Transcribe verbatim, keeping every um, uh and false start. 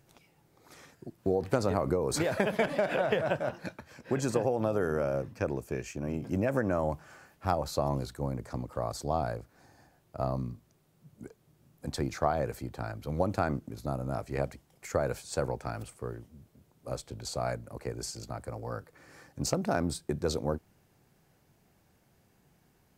Well, it depends on how it goes. Yeah. yeah. Which is a whole other uh, kettle of fish. You know, you, you never know how a song is going to come across live um, until you try it a few times. And one time is not enough. You have to try it several times for us to decide, okay, this is not going to work. And sometimes it doesn't work